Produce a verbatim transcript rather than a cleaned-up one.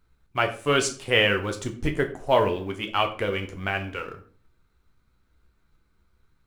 My first care was to pick a quarrel with the outgoing commander.